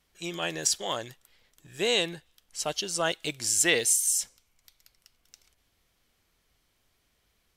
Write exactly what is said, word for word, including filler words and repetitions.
e minus one, then such a xi exists